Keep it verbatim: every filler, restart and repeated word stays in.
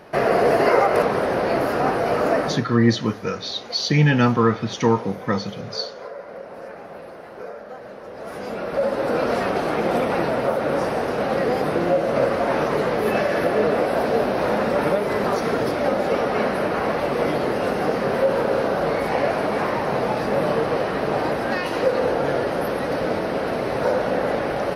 Agrees with this, seen a number of historical precedents.